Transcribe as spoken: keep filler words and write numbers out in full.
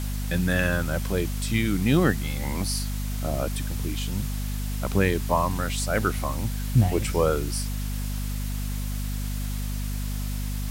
And then I played two newer games uh, to completion. I played Bomb Rush Cyberpunk, nice. which was